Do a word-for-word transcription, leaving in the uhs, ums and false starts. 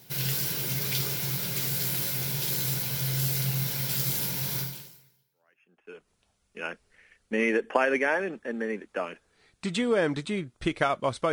To, you know, many that play the game and, and many that don't. Did you um did you pick up? I suppose